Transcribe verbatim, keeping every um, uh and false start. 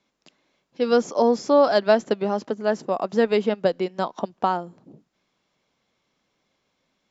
he was also advised to be hospitalised for observation but did not compile